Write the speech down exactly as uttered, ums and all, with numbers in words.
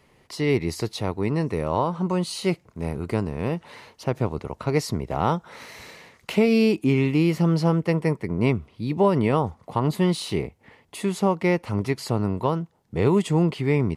리서치하고 있는데요. 한 분씩 네, 의견을 살펴보도록 하겠습니다. 케이 일이삼삼 님 이 번이요. 광순씨, 추석에 당직 서는 건 매우 좋은 기회입니다.